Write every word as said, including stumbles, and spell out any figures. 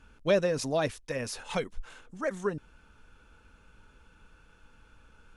Where there's life, there's hope. Reverend